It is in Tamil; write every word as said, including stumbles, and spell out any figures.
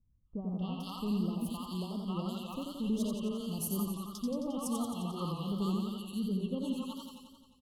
கனடா, பின்லாந்து, லாட்வியா, செக் குடியரசு மற்றும் ஸ்லோவாக்கியா ஆகிய நாடுகளில் இது மிகவும்